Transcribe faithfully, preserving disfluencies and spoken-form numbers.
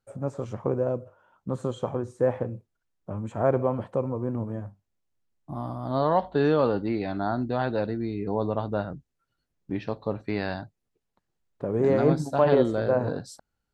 ناس رشحوا لي دهب، ناس رشحوا لي الساحل. فمش عارف بقى، محتار ما بينهم يعني. آه انا رحت دي ولا دي، انا عندي واحد قريبي هو اللي راح دهب، بيشكر فيها يعني. طب هي ايه انما المميز الساحل، في دهب؟